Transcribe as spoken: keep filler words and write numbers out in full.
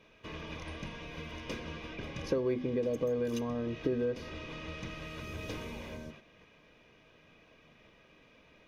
So we can get up early tomorrow and do this.